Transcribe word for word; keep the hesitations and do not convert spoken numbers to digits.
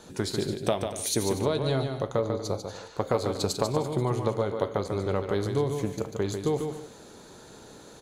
То есть там всего два дня показывается, показывать остановки можно добавить, показывать номера поездов, фильтр поездов.